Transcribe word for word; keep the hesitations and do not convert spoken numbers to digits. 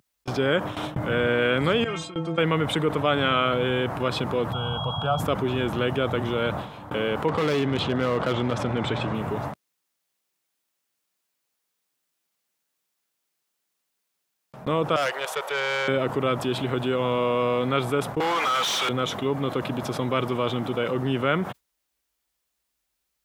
No i już tutaj mamy przygotowania właśnie pod, pod Piasta, później jest Legia, także po kolei myślimy o każdym następnym przeciwniku. No tak, niestety akurat jeśli chodzi o nasz zespół, nasz, nasz klub, no to kibice są bardzo ważnym tutaj ogniwem.